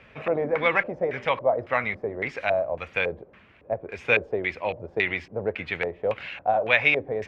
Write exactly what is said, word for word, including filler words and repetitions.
Well, Ricky's here to talk about his brand new series, uh, or the third, third series of the series, The Ricky Gervais Show, uh, where he appears